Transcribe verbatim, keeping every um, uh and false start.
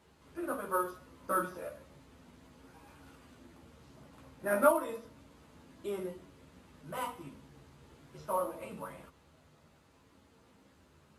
Pick it up at verse thirty-seven. Now notice in Matthew, it started with Abraham.